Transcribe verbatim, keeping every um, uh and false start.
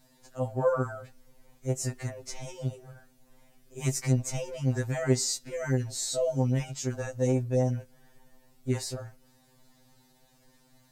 a word. It's a container. It's containing the very spirit and soul nature that they've been. Yes, sir.